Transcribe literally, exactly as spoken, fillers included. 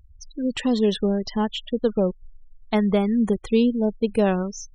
The treasures were attached to the rope, and then the three lovely girls